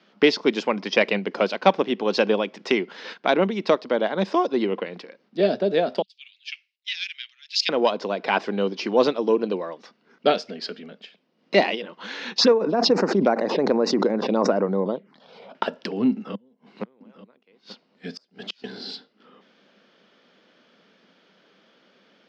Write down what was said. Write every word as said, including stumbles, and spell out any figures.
basically just wanted to check in because a couple of people had said they liked it too. But I remember you talked about it, and I thought that you were quite into it. Yeah, I did. Yeah, I talked about it on the show. Yeah, I remember. I just kind of wanted to let Catherine know that she wasn't alone in the world. That's nice of you, Mitch. Yeah, you know. So that's it for feedback, I think, unless you've got anything else I don't know about. I don't know. Oh, well, in that case, it's Mitch's.